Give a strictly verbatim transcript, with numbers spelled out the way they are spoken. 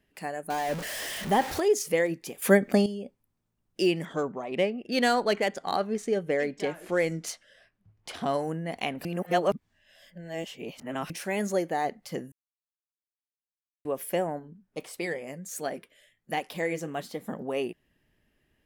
kind of vibe. That plays very differently in her writing, you know? Like, that's obviously a very different tone, and, you know, yellow. And she, and I'll translate that to a film experience, like, that carries a much different weight.